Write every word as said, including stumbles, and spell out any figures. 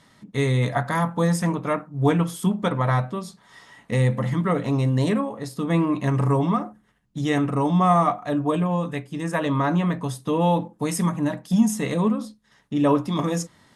Eh, acá puedes encontrar vuelos súper baratos. Eh, por ejemplo, en enero estuve en, en Roma y en Roma el vuelo de aquí desde Alemania me costó, puedes imaginar, quince euros. Y la última vez